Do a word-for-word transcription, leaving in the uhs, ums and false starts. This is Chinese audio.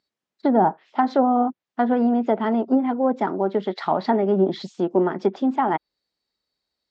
是的，他说他说因为在他那因为他跟我讲过就是潮汕的一个饮食习惯嘛，就听下来